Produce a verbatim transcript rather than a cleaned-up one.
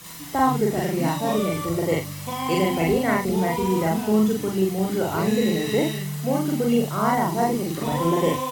தாவது தடவையாக அதிகரித்துள்ளது. இதன்படி நாட்டின் வட்டி வீதம் மூன்று புள்ளி மூன்று ஐந்திலிருந்து மூன்று புள்ளி ஆறாக அதிகரிக்கப்பட்டுள்ளது.